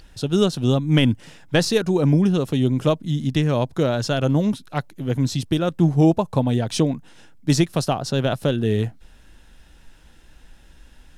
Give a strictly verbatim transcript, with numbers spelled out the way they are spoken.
så videre, så videre. Men hvad ser du af muligheder for Jürgen Klopp i, i det her opgør? Altså er der nogle, hvad kan man sige, spillere, du håber kommer i aktion? Hvis ikke fra start, så i hvert fald... Øh...